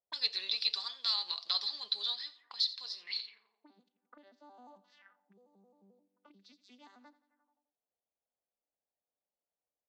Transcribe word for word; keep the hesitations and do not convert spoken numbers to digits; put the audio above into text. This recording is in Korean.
하게 늘리기도 한다. 막 나도 한번 도전해볼까 싶어지네. 그래서 멈추지 않아.